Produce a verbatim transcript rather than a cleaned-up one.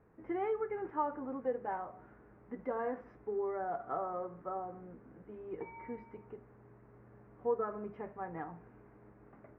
Today we're going to talk a little bit about the diaspora of um, the acoustic... Hold on, let me check my mail.